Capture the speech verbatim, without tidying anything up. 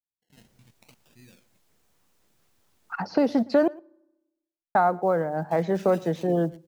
啊，所以是真杀过人，还是说只是